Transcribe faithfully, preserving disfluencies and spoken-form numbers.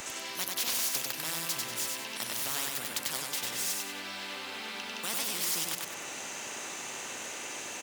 majestic mountains and vibrant cultures. Whether you seek